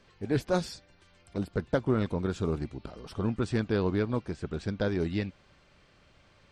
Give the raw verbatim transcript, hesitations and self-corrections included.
En estas, el espectáculo en el Congreso de los Diputados, con un presidente de gobierno que se presenta de oyente